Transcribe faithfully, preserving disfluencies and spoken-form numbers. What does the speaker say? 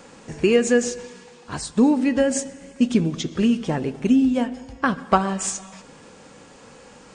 certezas, as dúvidas e que multiplique a alegria, a paz